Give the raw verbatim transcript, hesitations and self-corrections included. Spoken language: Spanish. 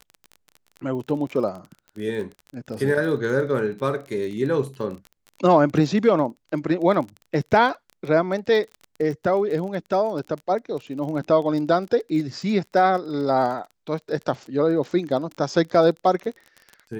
Me gustó mucho la... Bien. ¿Tiene serie. algo que ver con el parque Yellowstone? No, en principio no. En, bueno, está realmente... Está, es un estado donde está el parque, o si no es un estado colindante, y sí está la, toda esta, yo le digo finca, ¿no? Está cerca del parque, sí.